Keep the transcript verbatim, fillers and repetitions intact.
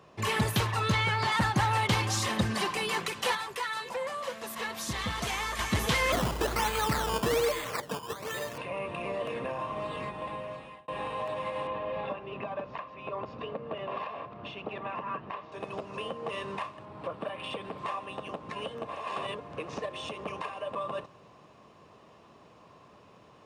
She give my hotness a new meaning. Perfection, mommy, you clean. Inception, you got a brother.